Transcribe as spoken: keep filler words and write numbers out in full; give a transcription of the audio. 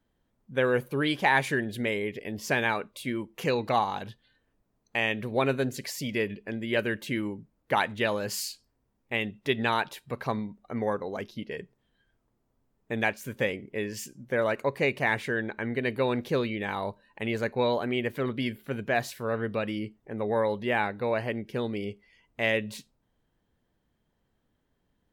there were three Casherns made and sent out to kill God, and one of them succeeded, and the other two got jealous and did not become immortal like he did. And that's the thing, is they're like, okay, Cashern, I'm gonna go and kill you now. And he's like, well, I mean, if it'll be for the best for everybody in the world, yeah, go ahead and kill me. And